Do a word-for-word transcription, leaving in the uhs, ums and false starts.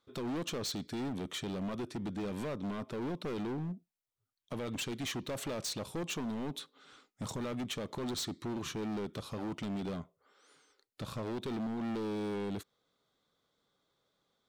טעויות שעשיתי, וכשלמדתי בדיעבד מה הטעויות האלו, אבל גם כשהייתי שותף להצלחות שונות, אני יכול להגיד שהכל זה סיפור של תחרות למידה. תחרות אל מול